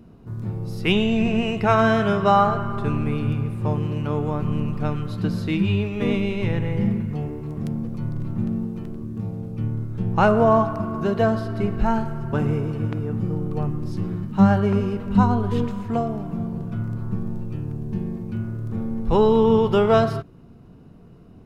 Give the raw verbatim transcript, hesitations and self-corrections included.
Seemed kind of odd to me, for no one comes to see me anymore. I walk the dusty pathway of the once highly polished floor, pull the rust